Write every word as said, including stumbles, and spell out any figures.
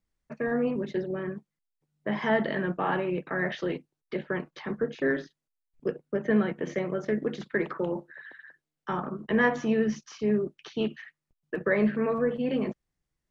thermy, which is when the head and the body are actually different temperatures within like the same lizard, which is pretty cool. Um, and that's used to keep the brain from overheating and